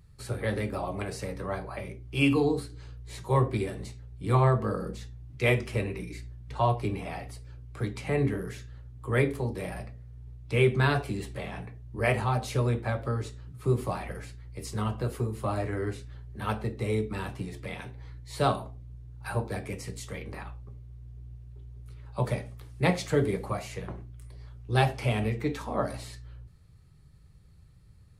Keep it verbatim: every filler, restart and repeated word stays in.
So here they go. I'm going to say it the right way. Eagles, Scorpions, Yardbirds, Dead Kennedys, Talking Heads, Pretenders, Grateful Dead, Dave Matthews Band, Red Hot Chili Peppers, Foo Fighters. It's not the Foo Fighters, not the Dave Matthews Band. So I hope that gets it straightened out. Okay, next trivia question. Left-handed guitarist.